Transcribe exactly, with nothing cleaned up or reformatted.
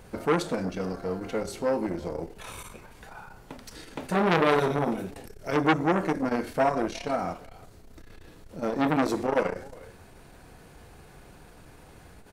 The first Angelica, which I was twelve years old. Oh my God. Tell me about that moment. I would work at my father's shop, uh, even as a boy.